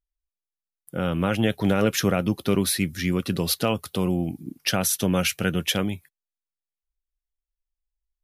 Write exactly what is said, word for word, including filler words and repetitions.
Máš nejakú najlepšiu radu, ktorú si v živote dostal, ktorú často máš pred očami?